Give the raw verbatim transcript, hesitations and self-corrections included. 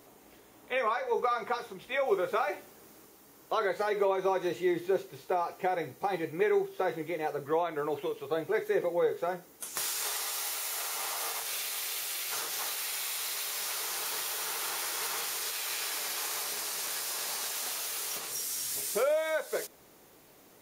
Anyway, we'll go and cut some steel with this, eh? Like I say guys, I just use this to start cutting painted metal, saves me getting out the grinder and all sorts of things. Let's see if it works, eh? Perfect!